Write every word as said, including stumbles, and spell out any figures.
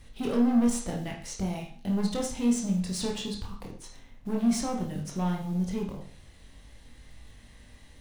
He only missed them next day, and was just hastening to search his pockets when he saw the notes lying on the table.